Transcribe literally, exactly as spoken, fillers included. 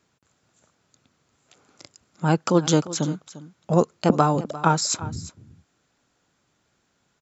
Майкл Джексон All About Us.